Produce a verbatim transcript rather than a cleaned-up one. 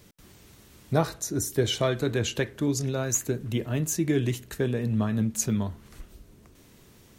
Nachts ist der Schalter der Steckdosenleiste die einzige Lichtquelle in meinem Zimmer.